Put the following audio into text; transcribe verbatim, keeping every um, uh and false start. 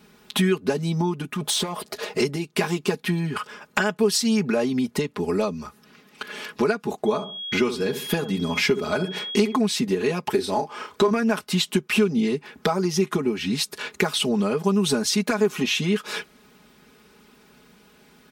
d'animaux de toutes sortes et des caricatures, impossibles à imiter pour l'homme. Voilà pourquoi Joseph Ferdinand Cheval est considéré à présent comme un artiste pionnier par les écologistes, car son œuvre nous incite à réfléchir